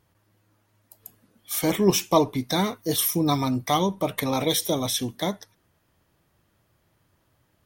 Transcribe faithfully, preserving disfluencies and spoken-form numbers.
Fer-los palpitar és fonamental perquè la resta de la ciutat